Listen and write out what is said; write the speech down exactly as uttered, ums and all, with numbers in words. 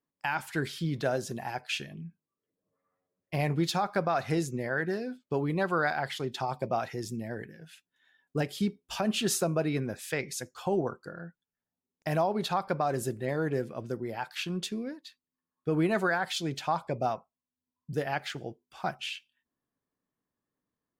after he does an action. And we talk about his narrative, but we never actually talk about his narrative. Like he punches somebody in the face, a coworker, and all we talk about is a narrative of the reaction to it, but we never actually talk about the actual punch.